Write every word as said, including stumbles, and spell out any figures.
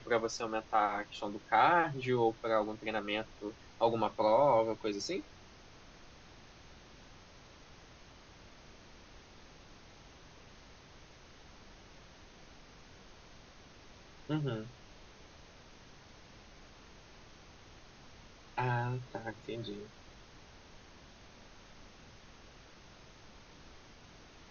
para você aumentar a questão do cardio ou para algum treinamento, alguma prova, coisa assim? Uhum. Ah, tá, entendi.